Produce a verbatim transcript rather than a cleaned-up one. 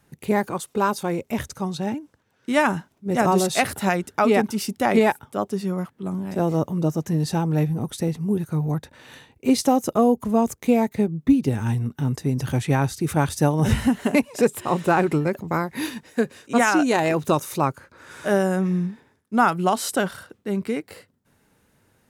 kerk als plaats waar je echt kan zijn. Ja, met ja alles. Dus echtheid, authenticiteit. Ja. Ja. Dat is heel erg belangrijk. Terwijl dat, omdat dat in de samenleving ook steeds moeilijker wordt. Is dat ook wat kerken bieden aan, aan twintigers? Ja, als die vraag stel, dan is het al duidelijk. Maar wat ja, zie jij op dat vlak? Um, nou, lastig, denk ik.